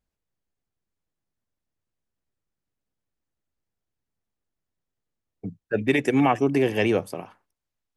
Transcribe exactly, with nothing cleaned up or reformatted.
تبديلة امام عاشور دي كانت غريبة بصراحة.